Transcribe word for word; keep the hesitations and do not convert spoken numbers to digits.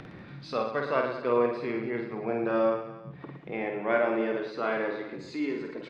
So first I'll just go into, here's the window, and right on the other side, as you can see, is the control.